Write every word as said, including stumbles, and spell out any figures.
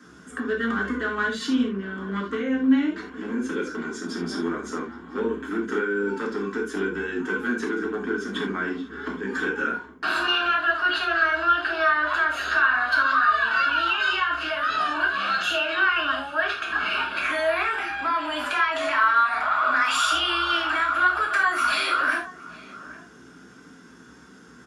Că vedem atâtea mașini moderne. Bineînțeles că ne simțim în siguranță. Or, între toate unitățile de intervenție, cred că pompierii sunt cei mai de încredere. Mie mi-a plăcut cel mai mult când i-a arătat scara cea mare. Mie mi-a plăcut cel mai mult când m-am uitat la mașini. Mi-a plăcut